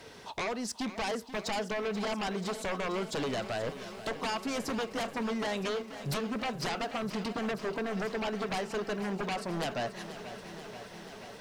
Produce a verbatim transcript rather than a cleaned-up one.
और इसकी प्राइस पचास डॉलर या मान लीजिए सौ डॉलर चले जाता है। तो काफी ऐसे व्यक्ति आपको मिल जाएंगे जिनके पास ज्यादा क्वांटिटी के अंदर टोकन है, वो तो मान लीजिए बाय सेल करने में उनको बात समझ आता है।